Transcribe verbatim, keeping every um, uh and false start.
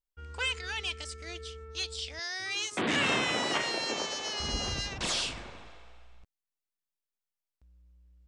Quack-a-roo, Uncle Scrooge. It sure is. Ah!